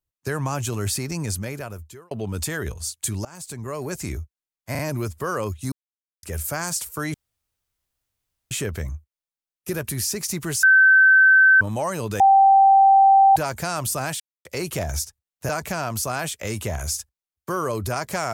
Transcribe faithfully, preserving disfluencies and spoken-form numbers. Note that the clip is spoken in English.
Their modular seating is made out of durable materials to last and grow with you. And with Burrow, you get fast, free shipping. Get up to sixty percent Memorial Day dot com slash ACAST. Dot com slash ACAST. Burrow dot com